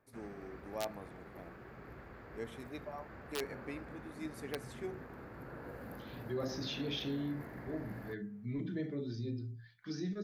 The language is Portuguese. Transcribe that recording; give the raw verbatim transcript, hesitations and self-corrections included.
do, do Amazon, cara. Eu achei legal, porque é bem produzido. Você já assistiu? Eu assisti, achei pô, é muito bem produzido. Inclusive,